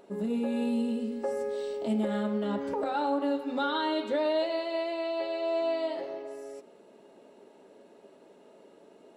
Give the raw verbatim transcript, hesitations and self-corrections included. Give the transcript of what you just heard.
And I'm not proud of my dress.